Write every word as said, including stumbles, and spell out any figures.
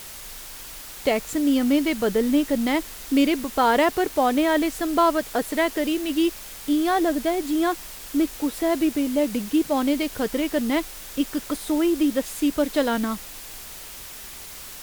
Tax नियमें दे बदलने कन्नै मेरे बपारै पर पौने आह्‌ले संभावत असरै करी मिगी इ'यां लगदा ऐ जि'यां में कुसै बी बेल्लै डिग्गी पौने दे खतरे कन्नै इक कसोई दी रस्सी पर चला नां।